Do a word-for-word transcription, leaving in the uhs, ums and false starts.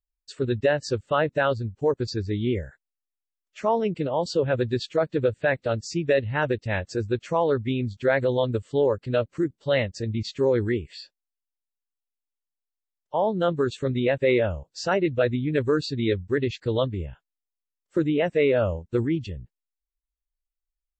for the deaths of five thousand porpoises a year. Trawling can also have a destructive effect on seabed habitats as the trawler beams drag along the floor can uproot plants and destroy reefs. All numbers from the F A O, cited by the University of British Columbia. For the F A O, the region